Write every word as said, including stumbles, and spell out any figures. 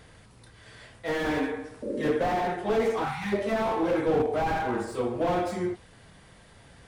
And get back in place. On head count, we're going to go backwards. So one, two,